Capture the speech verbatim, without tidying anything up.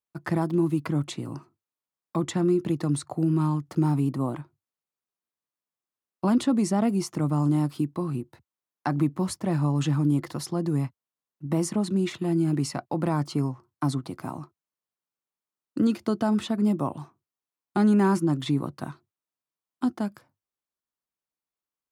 Kradmo vykročil. Očami pritom skúmal tmavý dvor. Len čo by zaregistroval nejaký pohyb, ak by postrehol, že ho niekto sleduje, bez rozmýšľania by sa obrátil a zutekal. Nikto tam však nebol. Ani náznak života. A tak